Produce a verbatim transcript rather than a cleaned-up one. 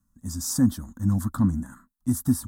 is essential in overcoming them. It's this